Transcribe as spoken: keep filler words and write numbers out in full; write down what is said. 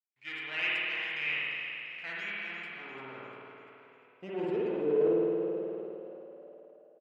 He was in the world.